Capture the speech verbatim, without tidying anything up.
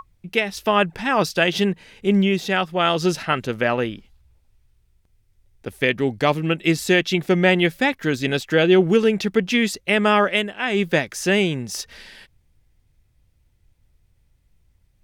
gas-fired power station in New South Wales's Hunter Valley. The federal government is searching for manufacturers in Australia willing to produce M R N A vaccines.